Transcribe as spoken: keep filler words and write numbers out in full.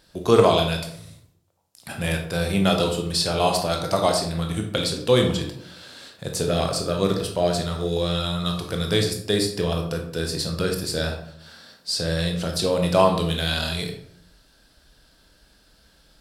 kui kõrvale need, need hinnatõusud, mis seal aasta aega tagasi niimoodi hüppeliselt toimusid, et seda, seda võrdlusbaasi nagu natukene teisest, teisiti vaadata, et siis on tõesti see, see inflatsiooni taandumine